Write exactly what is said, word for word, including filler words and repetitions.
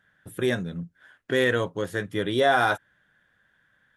sufriendo, ¿no? Pero pues en teoría